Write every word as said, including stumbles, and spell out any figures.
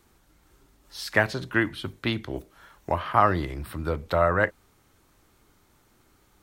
Scattered groups of people were hurrying from the direct